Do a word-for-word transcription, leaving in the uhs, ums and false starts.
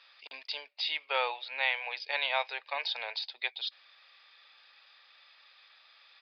in Tim Tebow's name with any other consonants to get a